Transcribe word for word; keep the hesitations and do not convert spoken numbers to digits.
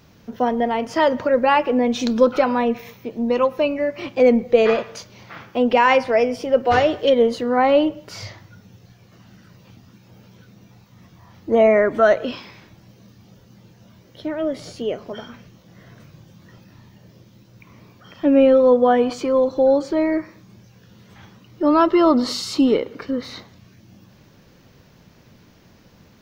fun. Then I decided to put her back, and then she looked at my f middle finger and then bit it. And guys, ready to see the bite? It is right there, but can't really see it. Hold on. I made a little white. You see little holes there? You'll not be able to see it because